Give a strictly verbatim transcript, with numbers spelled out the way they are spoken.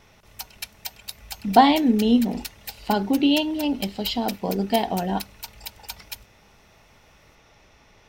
ބައެއް މީހުން ފަގުޑިއެއްހެން އެފޮށާ ބޮލުގައި އޮޅާ